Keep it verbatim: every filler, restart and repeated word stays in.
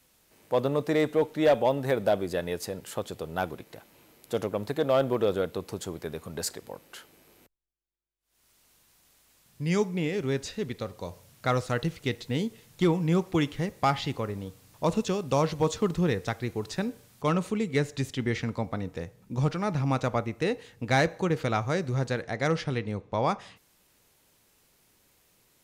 পদোন্নতির এই প্রক্রিয়া বন্ধের দাবি জানিয়েছেন সচেতন নাগরিকরা। চট্টগ্রাম থেকে নয়ন বড়ুয়াজয়ের তথ্য ছবিতে দেখুন ডেস্ক রিপোর্ট। নিয়োগ নিয়ে রয়েছে বিতর্ক। কারো সার্টিফিকেট নেই, কেউ নিয়োগ পরীক্ষায় পাশই করেনি, অথচ দশ বছর ধরে চাকরি করছেন কর্ণফুলী গ্যাস ডিস্ট্রিবিউশন কোম্পানিতে। ঘটনা ধামাচাপা দিতে গায়েব করে ফেলা হয় দু হাজার এগারো সালে নিয়োগ পাওয়া